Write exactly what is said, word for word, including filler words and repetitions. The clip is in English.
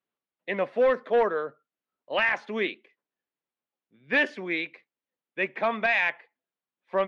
in the fourth quarter last week. This week, they come back from